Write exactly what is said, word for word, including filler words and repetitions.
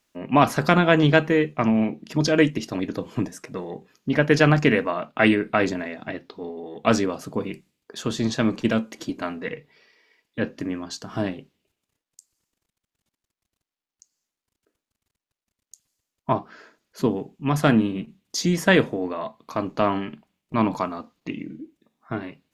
まあ、魚が苦手、あの、気持ち悪いって人もいると思うんですけど、苦手じゃなければ、あゆ、あゆじゃないや、えっと、アジはすごい初心者向きだって聞いたんで、やってみました。はい。あ、そう、まさに小さい方が簡単なのかなっていう。はい。